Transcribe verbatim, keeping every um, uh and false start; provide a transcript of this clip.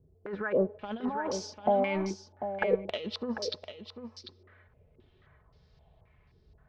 is right in front of us, and, and it's just, it's just